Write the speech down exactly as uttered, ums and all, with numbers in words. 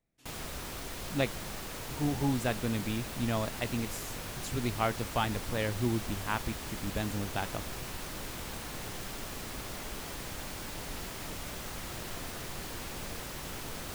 like who who's that going to be? You know, I think it's it's really hard to find a player who would be happy to be Benzema's backup.